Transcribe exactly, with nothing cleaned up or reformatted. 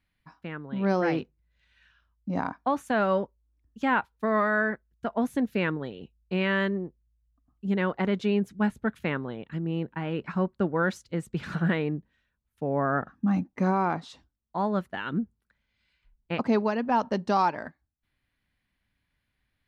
family. Really? Right. Yeah. Also, yeah, for the Olsen family and, you know, Etta Jane's Westbrook family. I mean, I hope the worst is behind for my gosh, all of them. And, okay, what about the daughter?